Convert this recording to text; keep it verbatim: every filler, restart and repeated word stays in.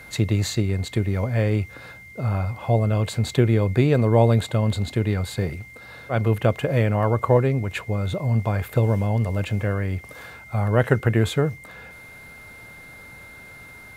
C D C in Studio A, uh, Hall and Oates in Studio B, and the Rolling Stones in Studio C. I moved up to A and R Recording, which was owned by Phil Ramone, the legendary uh, record producer.